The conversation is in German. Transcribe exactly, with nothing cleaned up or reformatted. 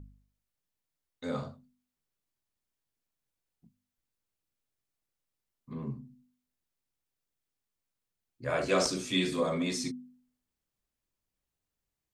Ja. Hm. Ja, hier hast du viel so ermäßigt.